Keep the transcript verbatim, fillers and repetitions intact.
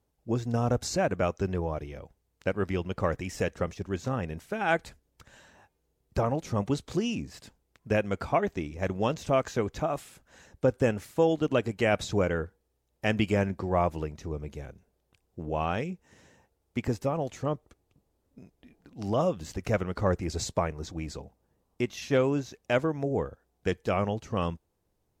was not upset about the new audio that revealed McCarthy said Trump should resign. In fact, Donald Trump was pleased that McCarthy had once talked so tough, but then folded like a Gap sweater and began groveling to him again. Why? Because Donald Trump loves that Kevin McCarthy is a spineless weasel. It shows ever more that Donald Trump